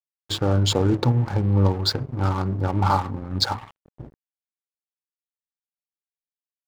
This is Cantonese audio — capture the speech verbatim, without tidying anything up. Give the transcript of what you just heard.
上水東慶路食晏飲下午茶